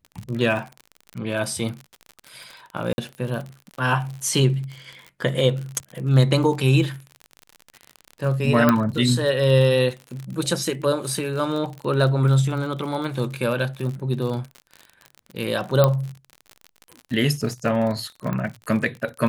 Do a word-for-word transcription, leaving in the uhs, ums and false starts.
Ya, ya, sí. A ver, espera. Ah, sí. Que, eh, me tengo que ir. Tengo que ir ahora. Bueno, Entonces, Martín, eh, pucha, sí, podemos, sigamos con la conversación en otro momento, porque ahora estoy un poquito eh, apurado. listo, estamos con, contacta-